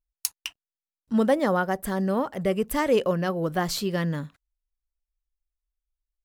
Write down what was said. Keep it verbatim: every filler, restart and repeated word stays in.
Mũthenya wa gatano, ndagĩtarĩ onagwo thaa cigana?